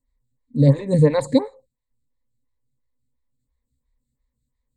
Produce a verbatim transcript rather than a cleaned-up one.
¿Las líneas de Nazca?